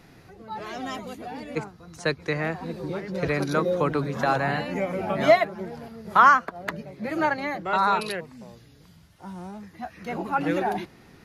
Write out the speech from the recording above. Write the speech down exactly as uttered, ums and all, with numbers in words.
देख सकते हैं फ्रेंड लोग फोटो खिंचा रहे हैं। हाँ